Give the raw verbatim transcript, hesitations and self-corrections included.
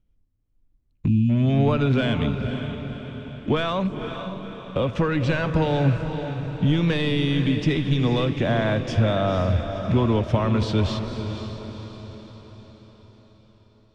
What does that mean? Well, uh, for example, you may be taking a look at, uh, go to a pharmacist,